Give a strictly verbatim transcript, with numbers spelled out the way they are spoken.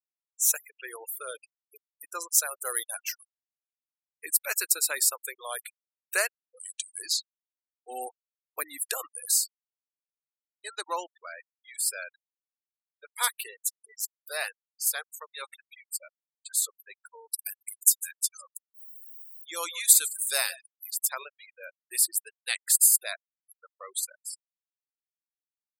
secondly or thirdly, it, it doesn't sound very natural. It's better to say something like, then what you do is, or when you've done this. In the roleplay, you said, the packet is then sent from your computer to something called an internet hub. Your use of then is telling me that this is the next step in the process.